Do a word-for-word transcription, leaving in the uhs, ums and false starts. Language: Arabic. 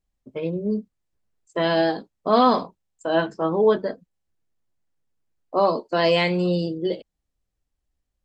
فاهمني؟ ف اه ف... فهو ده. اه فيعني